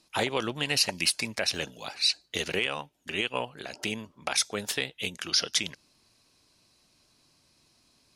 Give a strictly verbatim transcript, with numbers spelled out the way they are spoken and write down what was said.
Hay volúmenes en distintas lenguas: hebreo, griego, latín, vascuence e incluso chino.